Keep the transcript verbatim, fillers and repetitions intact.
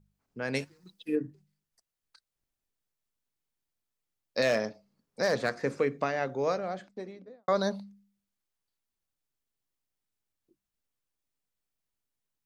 Não é nem permitido. É, é, já que você foi pai agora, eu acho que seria ideal, né?